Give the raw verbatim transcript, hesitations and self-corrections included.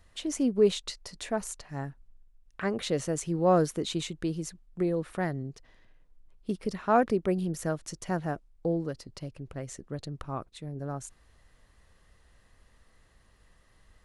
much as he wished to trust her, anxious as he was that she should be his real friend, he could hardly bring himself to tell her all that had taken place at Rutton Park during the last